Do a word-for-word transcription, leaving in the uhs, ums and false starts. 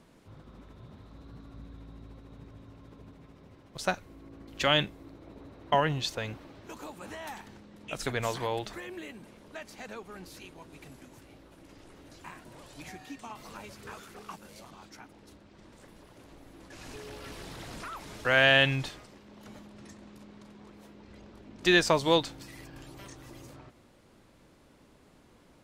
What's that giant orange thing? Look over there. That's gonna be an Oswald. Gremlin. Let's head over and see what we can do for him. And we should keep our eyes out for others on our travels. Friend. Do this, Oswald.